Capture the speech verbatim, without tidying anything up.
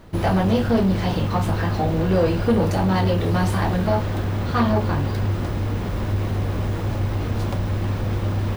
แต่มันไม่เคยมีใครเห็นความสำคัญของหนูเลยคือหนูจะมาเร็วหรือมาสายมันก็ค่าเท่ากัน